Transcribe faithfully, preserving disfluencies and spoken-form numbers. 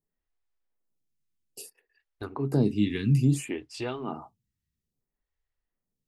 能够代替人体血浆啊？